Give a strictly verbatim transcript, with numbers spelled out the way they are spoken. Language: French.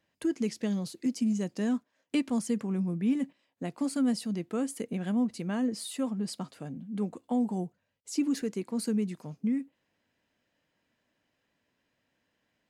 toute l'expérience utilisateur est pensée pour le mobile. La consommation des posts est vraiment optimale sur le smartphone. Donc en gros, si vous souhaitez consommer du contenu,